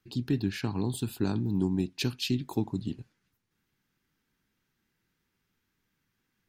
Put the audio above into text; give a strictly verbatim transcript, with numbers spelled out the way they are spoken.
Équipé de chars lance-flammes nommés Churchill Crocodile.